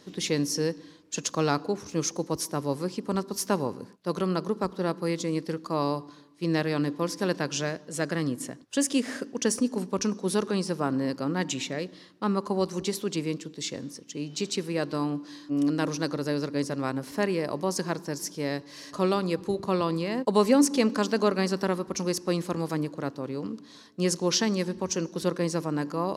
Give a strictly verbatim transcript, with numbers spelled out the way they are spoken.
tysięcy przedszkolaków, uczniów szkół podstawowych i ponadpodstawowych. To ogromna grupa, która pojedzie nie tylko w inne rejony Polski, ale także za granicę. Wszystkich uczestników wypoczynku zorganizowanego na dzisiaj mamy około dwadzieścia dziewięć tysięcy, czyli dzieci wyjadą na różnego rodzaju zorganizowane ferie, obozy harcerskie, kolonie, półkolonie. Obowiązkiem każdego organizatora wypoczynku jest poinformowanie kuratorium, niezgłoszenie wypoczynku zorganizowanego